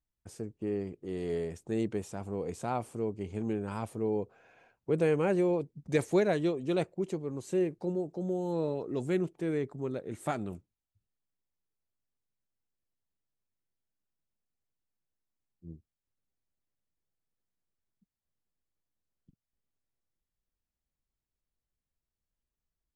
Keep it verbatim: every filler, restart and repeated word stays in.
Hacer que eh, Snape es afro, es afro, que Hermione es afro. Cuéntame más, yo de afuera, yo, yo la escucho, pero no sé cómo, cómo lo ven ustedes como la- el fandom. Mm.